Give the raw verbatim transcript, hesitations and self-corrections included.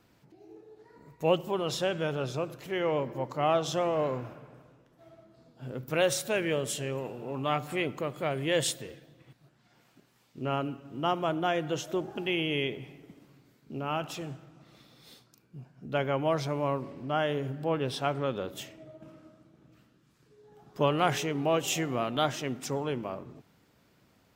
potpuno sebe razotkrio, pokazao, predstavio se onakvim kakav jeste, na nama najdostupniji način da ga možemo najbolje sagledati. Po našim moćima, našim čulima.